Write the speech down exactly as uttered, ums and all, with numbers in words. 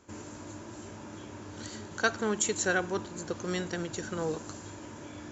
как научиться работать с документами технолог